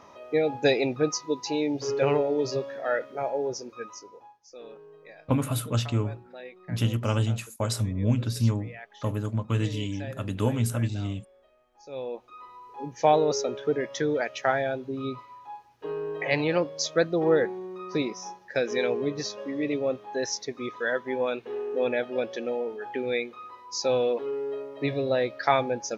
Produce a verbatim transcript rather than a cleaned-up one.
you know, the invincible teams don't always look are not always invincible. So yeah. Como eu faço, acho que eu no dia de prova a gente força muito, assim, eu talvez alguma coisa de abdômen, sabe, de. So follow us on Twitter too at Tryon League, and you know, spread the word, please, because you know we just we really want this to be for everyone. We want everyone to know what we're doing. So leave a like, comment, subscribe.